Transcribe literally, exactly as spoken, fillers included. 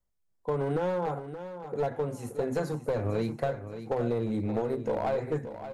con una, la consistencia súper rica, con el limón y todo. Ay, es que